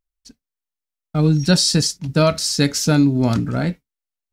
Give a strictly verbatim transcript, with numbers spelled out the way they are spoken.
I will just say dot section one, right?